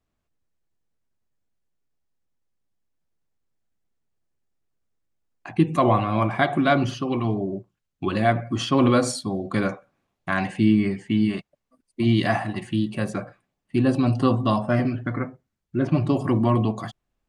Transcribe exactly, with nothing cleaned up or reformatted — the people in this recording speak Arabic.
أكيد طبعا، هو الحياة كلها مش شغل و... ولعب، مش شغل بس وكده. يعني في في في أهل، في كذا، في لازم تفضى، فاهم الفكرة؟ لازم تخرج برضك